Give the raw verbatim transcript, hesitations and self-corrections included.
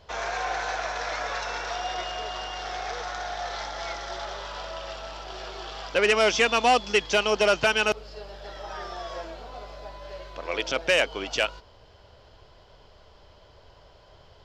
Da vidimo još jednom odličan udarac Damjana. Prva lična Pejakovića.